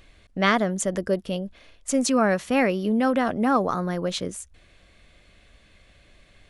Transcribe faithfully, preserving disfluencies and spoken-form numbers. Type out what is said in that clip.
"Madam," said the good king, "since you are a fairy, you no doubt know all my wishes."